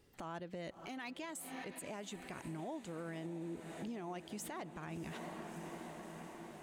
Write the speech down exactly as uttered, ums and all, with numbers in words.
thought of it. And I guess it's as you've gotten older and, you know, like you said, buying a